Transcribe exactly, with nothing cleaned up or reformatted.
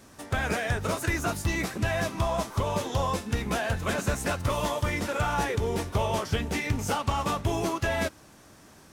Перед розрізав сніг, немов холодний мед, везе святковий драйв у кожен дім, забава буде.